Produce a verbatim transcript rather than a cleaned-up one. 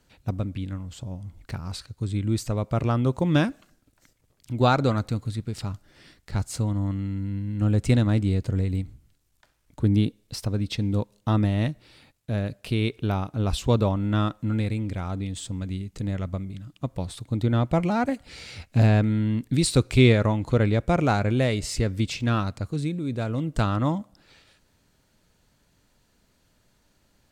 la bambina, non so, casca, così. Lui stava parlando con me, guarda un attimo così, poi fa, cazzo, non, non le tiene mai dietro lei lì. Quindi stava dicendo a me eh, che la, la sua donna non era in grado, insomma, di tenere la bambina. A posto, continuava a parlare. Ehm, visto che ero ancora lì a parlare, lei si è avvicinata così, lui da lontano